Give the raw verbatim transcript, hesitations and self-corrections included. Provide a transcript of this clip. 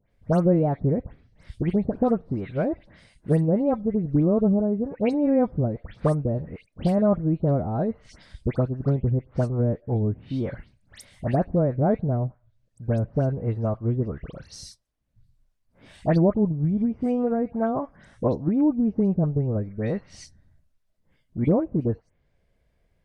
Now very accurate. You can sort of see it, right? When any object is below the horizon, any ray of light from there cannot reach our eyes because it's going to hit somewhere over here. And that's why right now the sun is not visible to us. And what would we be seeing right now? Well, we would be seeing something like this. We don't see this